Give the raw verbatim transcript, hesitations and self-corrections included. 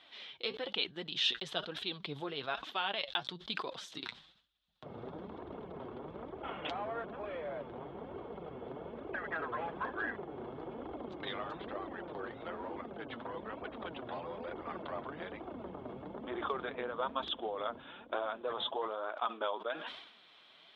e perché The Dish è stato il film che voleva fare a tutti i costi. Tower clear. Then we got a roll program. Neil Armstrong reporting the roll and pitch program, which puts Apollo eleven on a proper heading. Mi ricordo che eravamo a scuola, uh, andavo a scuola a Melbourne.